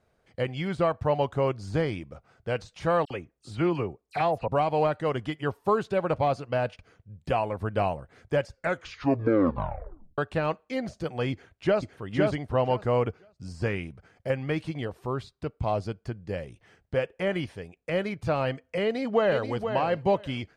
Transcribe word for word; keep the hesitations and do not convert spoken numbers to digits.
and use our promo code ZABE. That's Charlie, Zulu, Alpha, Bravo, Echo to get your first ever deposit matched dollar for dollar. That's extra more account instantly just for using just, promo just, code just. ZABE and making your first deposit today. Bet anything, anytime, anywhere, anywhere with MyBookie